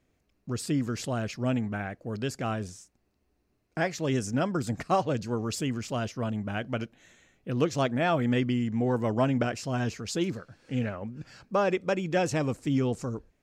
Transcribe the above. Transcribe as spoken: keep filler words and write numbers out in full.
receiver slash running back, where this guy's actually his numbers in college were receiver slash running back, but it, it looks like now he may be more of a running back slash receiver, you know. But it, but he does have a feel for